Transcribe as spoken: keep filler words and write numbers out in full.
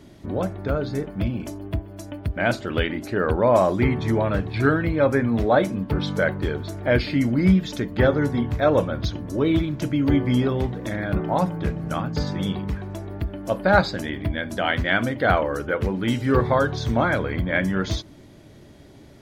What does it mean? Master Lady Kira Ra leads you on a journey of enlightened perspectives as she weaves together the elements waiting to be revealed and often not seen. A fascinating and dynamic hour that will leave your heart smiling and your